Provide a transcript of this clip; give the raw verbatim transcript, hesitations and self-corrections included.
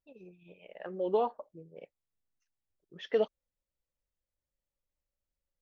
يعني الموضوع يعني مش كده.